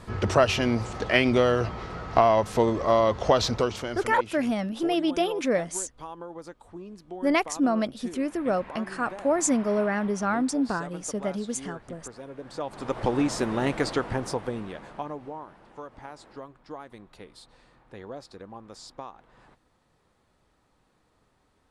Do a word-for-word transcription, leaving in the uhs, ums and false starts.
Depression, anger, uh, for uh, quest and thirst for information. Look out for him. He may be dangerous. The next moment, he threw the rope and caught poor Zingle around his arms and body so that he was helpless. He presented himself to the police in Lancaster, Pennsylvania, on a warrant for a past drunk driving case. They arrested him on the spot.